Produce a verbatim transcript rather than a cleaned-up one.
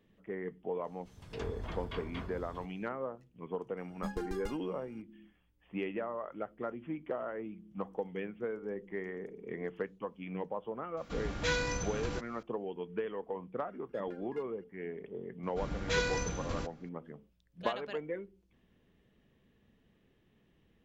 que podamos eh, conseguir de la nominada. Nosotros tenemos una serie de dudas y si ella las clarifica y nos convence de que en efecto aquí no pasó nada, pues puede tener nuestro voto. De lo contrario, te auguro de que eh, no va a tener el voto para la confirmación. Claro, va a depender... Pero...